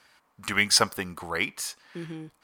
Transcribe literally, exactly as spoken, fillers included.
doing something great. Mm-hmm.